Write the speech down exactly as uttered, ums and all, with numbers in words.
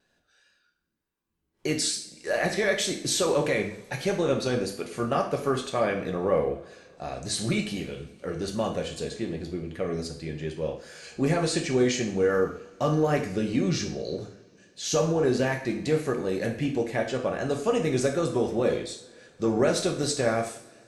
It's actually, so, okay, I can't believe I'm saying this, but for not the first time in a row, uh, this week even, or this month I should say, excuse me, because we've been covering this on T N G as well, we have a situation where, unlike the usual, someone is acting differently and people catch up on it. And the funny thing is that goes both ways. The rest of the staff